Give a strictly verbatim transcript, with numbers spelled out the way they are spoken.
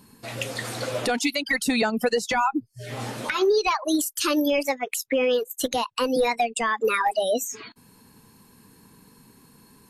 Don't you think you're too young for this job? I need at least ten years of experience to get any other job nowadays.